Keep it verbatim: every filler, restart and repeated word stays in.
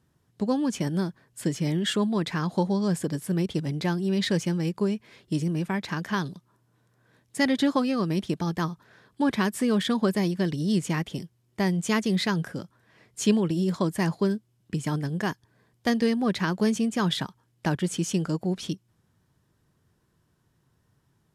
不过目前呢，此前说莫查活活饿死的自媒体文章因为涉嫌违规已经没法查看了。在这之后又有媒体报道，莫查自幼生活在一个离异家庭，但家境尚可，其母离异后再婚，比较能干，但对莫查关心较少，导致其性格孤僻。